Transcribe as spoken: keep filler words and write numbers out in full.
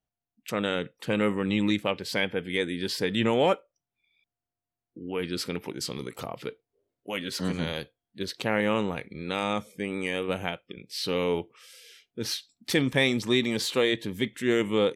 trying to turn over a new leaf after Sandpaper Gate. They just said, you know what? We're just going to put this under the carpet. We're just going to mm-hmm. just carry on like nothing ever happened. So this Tim Paine's leading Australia to victory over